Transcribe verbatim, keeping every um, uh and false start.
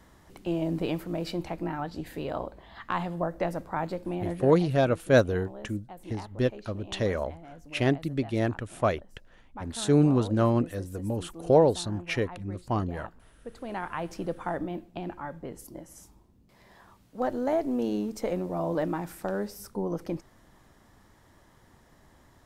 in the information technology field. I have worked as a project manager. Before he had a feather to his bit of a tail, Chanty began to fight, and soon was known as the most quarrelsome chick in the farmyard. Between our I T department and our business. What led me to enroll in my first school of